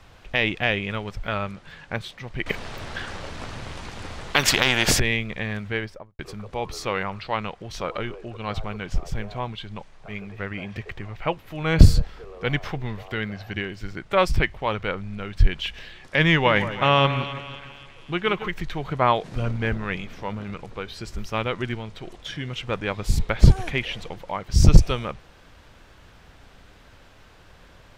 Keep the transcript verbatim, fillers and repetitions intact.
A A, you know, with um, anisotropic anti-aliasing and various other bits and bobs. Sorry, I'm trying to also organise my notes at the same time, which is not being very indicative of helpfulness. The only problem with doing these videos is it does take quite a bit of notage. Anyway, um, we're going to quickly talk about the memory for a moment of both systems. I don't really want to talk too much about the other specifications of either system.